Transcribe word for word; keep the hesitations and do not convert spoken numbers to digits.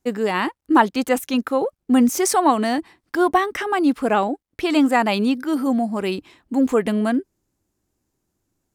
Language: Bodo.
लोगोआ माल्टिटास्किंखौ मोनसे समावनो गोबां खामानिफोराव फेलें जानायनि गोहो महरै बुंफोरदोंमोन।